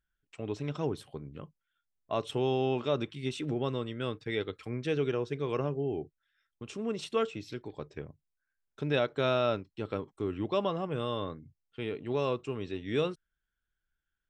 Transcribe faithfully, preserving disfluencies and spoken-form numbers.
정도 생각하고 있었거든요. 아, 제가 느끼기에 십오만 원이면 되게 약간 경제적이라고 생각을 하고 뭐 충분히 시도할 수 있을 것 같아요. 근데 약간 약간 그 요가만 하면 그 요가가 좀 이제 유연